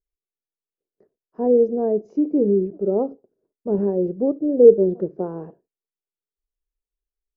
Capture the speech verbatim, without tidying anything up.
Hy is nei it sikehús brocht mar hy is bûten libbensgefaar.